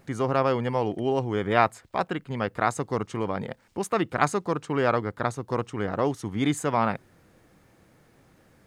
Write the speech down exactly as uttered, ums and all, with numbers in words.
Tí zohrávajú nemalú úlohu, je viac. Patrí k nim aj krasokorčuľovanie. Postavy krasokorčuliarok a krasokorčuliarov sú vyrysované.